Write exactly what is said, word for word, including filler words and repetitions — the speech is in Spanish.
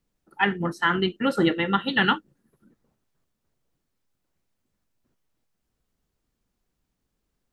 almorzando incluso, yo me imagino, ¿no?